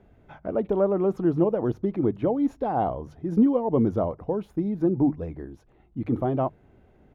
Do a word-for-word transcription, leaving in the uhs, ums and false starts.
I'd like to let our listeners know that we're speaking with Joey Styles. His new album is out, Horse Thieves and Bootleggers. You can find out